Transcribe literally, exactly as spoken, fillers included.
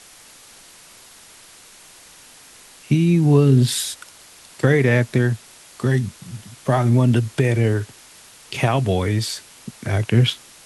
He was great actor, great, probably one of the better Cowboys actors.